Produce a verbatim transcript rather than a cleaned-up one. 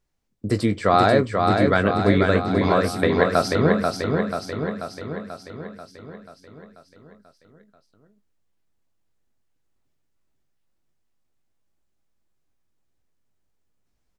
Did you drive? Did you drive? Did you run it? Were you like, were you like favorite customer? Customer? Customer? Customer? Customer? Customer? Customer? Customer? Customer? Customer?